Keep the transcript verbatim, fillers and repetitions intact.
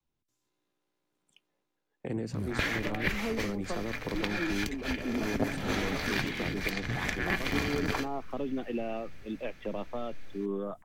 En esa misma edad, organizada por Don King, خرجنا إلى الاعترافات